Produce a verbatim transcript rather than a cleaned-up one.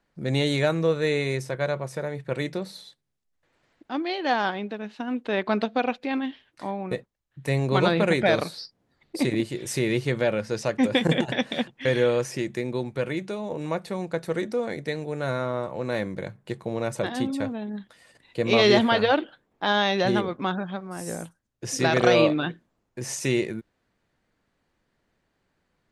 Venía llegando de sacar a pasear a mis perritos. Ah, mira, interesante. ¿Cuántos perros tienes? O uno. Te- Tengo Bueno, dos dijiste perritos. perros. Sí, dije, sí, dije perros, exacto. Pero sí, tengo un perrito, un macho, un cachorrito y tengo una, una hembra, que es como una Ah, salchicha, mira. que es ¿Y más ella es vieja. mayor? Ah, ella es la Sí, más s- mayor. sí, La pero reina. sí,